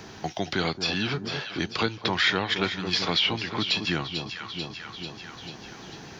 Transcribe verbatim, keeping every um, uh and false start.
en coopérative et prennent en charge l'administration du quotidien.